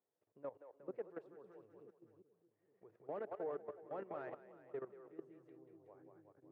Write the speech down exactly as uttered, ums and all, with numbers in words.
No, look at verse fourteen. With one accord, with one mind, they were busy doing what?